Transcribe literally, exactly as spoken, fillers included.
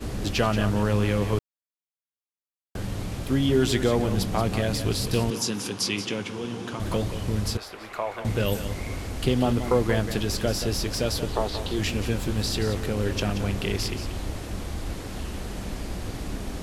This is John Amarillo, host. Three years ago, when this podcast was still in its infancy, Judge William Kunkel, who insisted we call him Bill, came on the program to discuss his successful prosecution of infamous serial killer John Wayne Gacy.